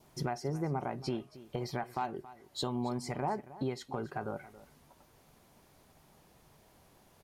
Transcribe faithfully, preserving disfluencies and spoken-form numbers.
Les bases de Marratxí, Es Rafal, Son Montserrat i Escolcador.